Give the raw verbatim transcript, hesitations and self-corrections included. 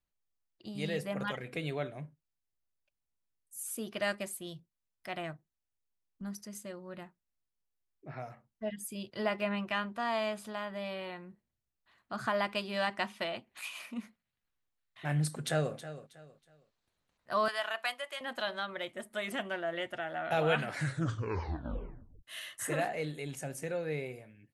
Y él Y es de mar, puertorriqueño igual, ¿no? sí, creo que sí, creo, no estoy segura. Ajá. Pero sí, la que me encanta es la de Ojalá que llueva café. Ah, no he escuchado. O de repente tiene otro nombre y te estoy diciendo la letra, la Ah, verdad. bueno. ¿Será el, el salsero de,